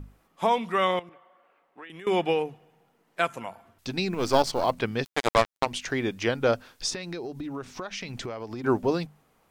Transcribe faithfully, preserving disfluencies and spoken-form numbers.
homegrown, renewable ethanol. Dineen was also optimistic about Trump's trade agenda, saying it will be refreshing to have a leader willing